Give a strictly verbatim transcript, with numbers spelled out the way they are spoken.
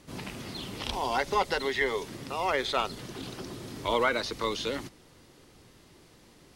Oh, I thought that was you. How are you, son? All right, I suppose, sir.